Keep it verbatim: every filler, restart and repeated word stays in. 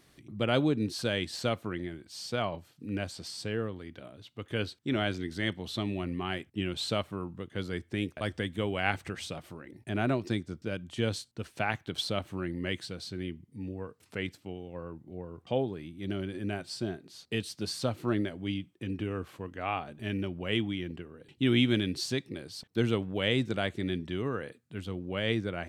But I wouldn't say suffering in itself necessarily does, because, you know, as an example, someone might, you know, suffer because they think like they go after suffering. And I don't think that that just the fact of suffering makes us any more faithful or, or holy, you know, in, in that sense. It's the suffering that we endure for God and the way we endure it. You know, even in sickness, there's a way that I can endure it. There's a way that I